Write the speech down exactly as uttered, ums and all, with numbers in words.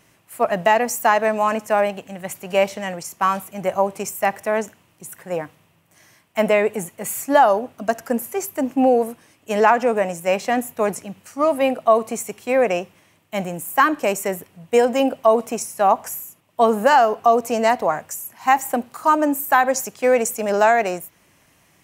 for a better cyber monitoring, investigation, and response in the O T sectors is clear. And there is a slow but consistent move in large organizations towards improving O T security and, in some cases, building O T S O Cs, although O T networks have some common cybersecurity similarities